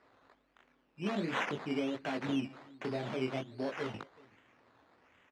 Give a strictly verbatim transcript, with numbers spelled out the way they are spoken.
نه ریختگی‌های قدیم که در حقیقت با